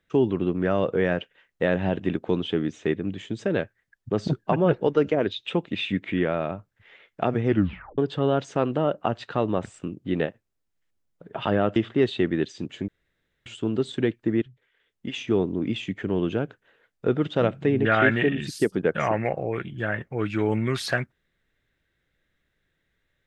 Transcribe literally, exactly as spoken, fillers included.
olurdum ya eğer eğer her dili konuşabilseydim. Düşünsene. Nasıl ama o da gerçi çok iş yükü ya. Abi hep Çünkü onu çalarsan da aç kalmazsın yine. Hayatı keyifli yaşayabilirsin. Çünkü sonunda sürekli bir iş yoğunluğu, iş yükün olacak. Öbür tarafta yine keyifle yani müzik s- yapacaksın. ama o yani o yoğunluğu sen